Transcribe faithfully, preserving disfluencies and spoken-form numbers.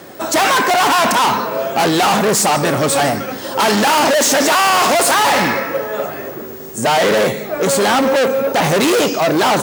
चमक रहा था, अल्लाह रे साबिर हुसैन, अल्लाह रे सजा हुसैन। जाहिर है इस्लाम को तहरीक और ला